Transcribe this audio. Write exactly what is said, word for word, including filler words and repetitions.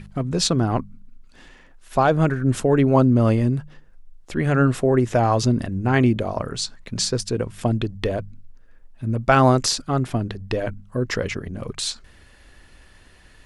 of this amount, five hundred forty-one million, three hundred forty thousand ninety dollars consisted of funded debt, and the balance unfunded debt or Treasury notes.